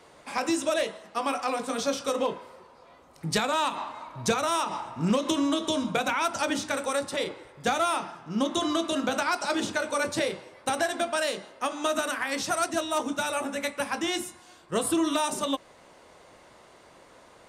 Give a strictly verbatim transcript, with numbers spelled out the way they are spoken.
হাদিস বলে, আমার আলোচনা শেষ করব, যারা যারা নতুন নতুন বেদাত আবিষ্কার করেছে, যারা নতুন নতুন বেদাত আবিষ্কার করেছে তাদের ব্যাপারে আম্মা জান আয়েশা রাদিয়াল্লাহু তাআলা থেকে একটা হাদিস, রাসূলুল্লাহ সাল্লাল্লাহু